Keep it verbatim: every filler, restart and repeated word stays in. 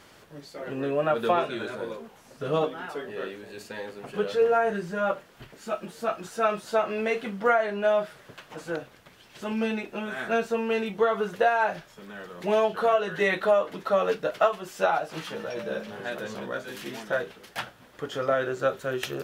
When I find the hook, yeah, you was just saying some shit. Put your lighters up, something, something, something, something, make it bright enough. I said, so many, uh, so many brothers died. We don't call it dead, call we call it the other side, some shit like that. I had that some recipes type. Put your lighters up type shit.